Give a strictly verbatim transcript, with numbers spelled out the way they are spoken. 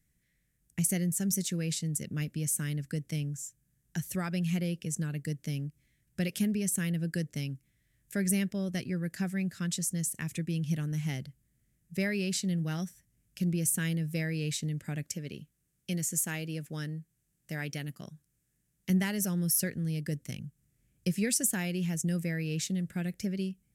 I said in some situations it might be a sign of good things. A throbbing headache is not a good thing, but it can be a sign of a good thing. For example, that you're recovering consciousness after being hit on the head. Variation in wealth can be a sign of variation in productivity. In a society of one, they're identical. And that is almost certainly a good thing. If your society has no variation in productivity,